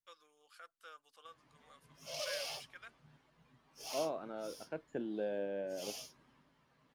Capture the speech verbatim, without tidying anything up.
وخدت بطولات جم- في الجمهورية مش كده؟ اه انا اخدت ال